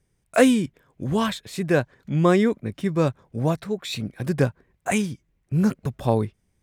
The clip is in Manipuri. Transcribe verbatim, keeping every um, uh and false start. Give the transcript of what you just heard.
ꯑꯩ ꯋꯥꯁ ꯑꯁꯤꯗ ꯃꯥꯌꯣꯛꯅꯈꯤꯕ ꯋꯥꯊꯣꯛꯁꯤꯡ ꯑꯗꯨꯗ ꯑꯩ ꯉꯛꯄ ꯐꯥꯎꯏ꯫